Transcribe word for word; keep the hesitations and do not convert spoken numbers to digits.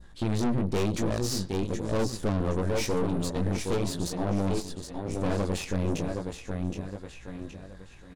He was in her day dress, a cloak thrown over her shoulders, and her face was almost that of a stranger.